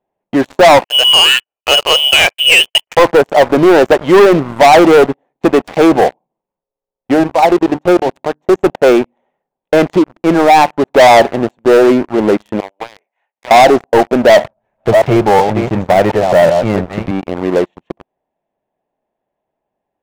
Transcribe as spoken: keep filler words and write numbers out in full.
yourself. The purpose of the meal is that you're invited to the table. You're invited to the table to participate and to interact with God in this very relational way. God has opened up the table and He's invited us in to be in relationship.